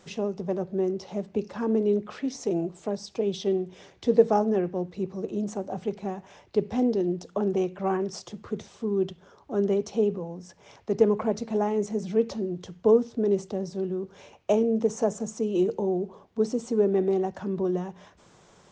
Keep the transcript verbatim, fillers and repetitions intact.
social development have become an increasing frustration to the vulnerable people in South Africa dependent on their grants to put food on their tables. The Democratic Alliance has written to both Minister Zulu and the SASSA C E O, Busisiwe Memela Khambula,